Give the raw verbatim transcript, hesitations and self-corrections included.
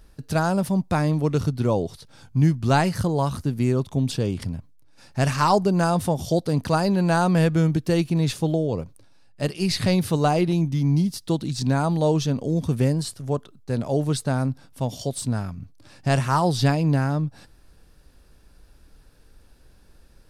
De tranen van pijn worden gedroogd. Nu blij gelach de wereld komt zegenen. Herhaal de naam van God en kleine namen hebben hun betekenis verloren. Er is geen verleiding die niet tot iets naamloos en ongewenst wordt ten overstaan van Gods naam. Herhaal zijn naam